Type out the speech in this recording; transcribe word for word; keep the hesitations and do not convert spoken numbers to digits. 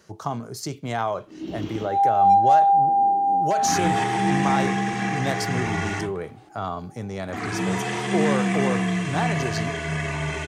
will come seek me out and be like, um, what what should my next movie be doing um, in the N F T space? Or, or managers